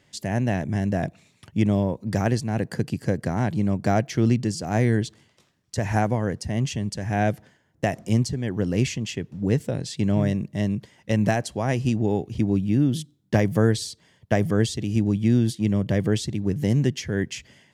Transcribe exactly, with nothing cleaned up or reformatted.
understand that, man, that, you know, God is not a cookie cut God. You know, God truly desires to have our attention, to have that intimate relationship with us, you know, and and and that's why he will he will use diverse diversity. He will use, you know, diversity within the church